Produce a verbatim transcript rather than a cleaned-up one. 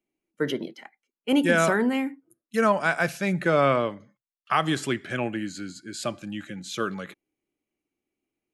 Virginia Tech. Any yeah, concern there? You know, I, I think uh, obviously penalties is, is something you can certainly